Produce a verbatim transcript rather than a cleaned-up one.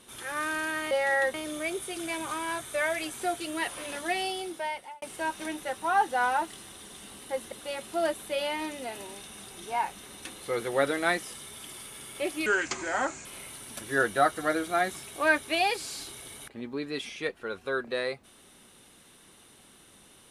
Uh, they're, I'm rinsing them off. They're already soaking wet from the rain, but I still have to rinse their paws off because they're full of sand and yuck. So is the weather nice? If you're a duck? If you're a duck, the weather's nice? Or a fish? Can you believe this shit for the third day?